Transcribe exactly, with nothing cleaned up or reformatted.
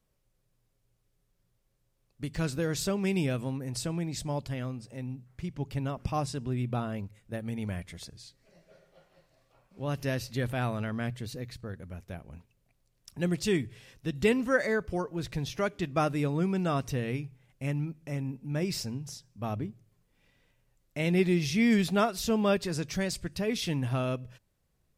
Because there are so many of them in so many small towns, and people cannot possibly be buying that many mattresses. We'll have to ask Jeff Allen, our mattress expert, about that one. Number two, the Denver airport was constructed by the Illuminati and, and Masons, Bobby, and it is used not so much as a transportation hub,